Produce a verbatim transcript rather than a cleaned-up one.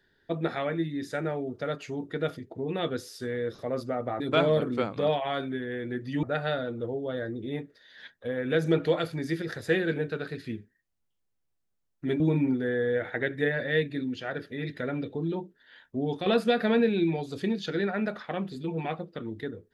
قعدنا حوالي سنة وثلاث شهور كده في الكورونا، بس آه، خلاص بقى، بعد إيجار فاهمك فاهمك. لبضاعة ل- لديون ده اللي هو يعني إيه، آه، لازم توقف نزيف الخسائر اللي أنت داخل فيه، من دون لحاجات جاية آجل مش عارف إيه الكلام ده كله. وخلاص بقى، كمان الموظفين اللي شغالين عندك حرام تظلمهم معاك أكتر من كده.